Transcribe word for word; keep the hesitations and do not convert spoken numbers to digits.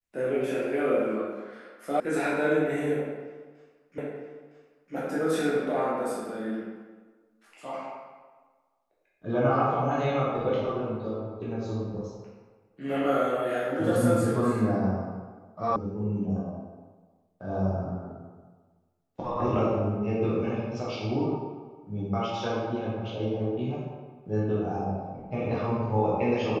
تقريبا شغالة دلوقتي. فكذا حد قال إن هي ما بتقبلش غير بتوع هندسة تقريبا. صح؟ اللي انا اعرفه عنها ان هي ما بتقبلش برضه غير بتوع الكمبيوتر نفسه هندسه. إنما يعني كمبيوتر لازم ساينس بس. تكون اه تكون آه فتره ان هي بتبقى منحه تسع شهور، ما ينفعش تشتغل فيها، ما ينفعش اي حاجه فيها. لازم تبقى كان هو كانك شغال